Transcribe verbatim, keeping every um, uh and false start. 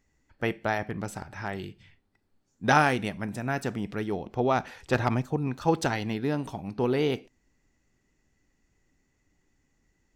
ไปแปลเป็นภาษาไทยได้เนี่ยมันจะน่าจะมีประโยชน์เพราะว่าจะทำให้คนเข้าใจในเรื่องของตัวเลข